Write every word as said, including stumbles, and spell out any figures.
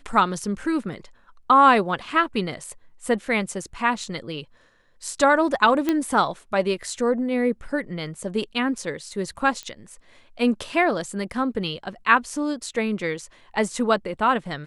promise improvement. I want happiness, said Francis passionately, startled out of himself by the extraordinary pertinence of the answers to his questions, and careless in the company of absolute strangers as to what they thought of him.